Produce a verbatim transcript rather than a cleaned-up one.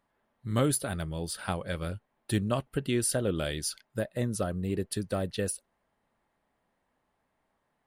Most animals, however, do not produce cellulase, the enzyme needed to digest